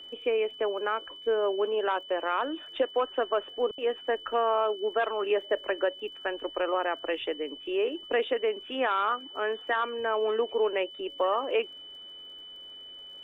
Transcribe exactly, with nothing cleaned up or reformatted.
Este un act unilateral. Ce pot să vă spun este că guvernul este pregătit pentru preluarea președinției. Președinția înseamnă un lucru în echipă.